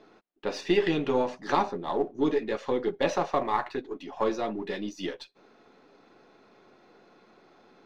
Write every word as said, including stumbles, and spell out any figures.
Das Feriendorf Grafenau wurde in der Folge besser vermarktet und die Häuser modernisiert.